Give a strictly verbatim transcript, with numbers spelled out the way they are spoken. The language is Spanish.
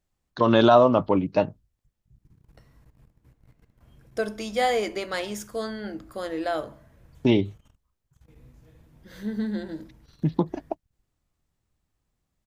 con helado napolitano. Tortilla de, de maíz con, con helado. Sí.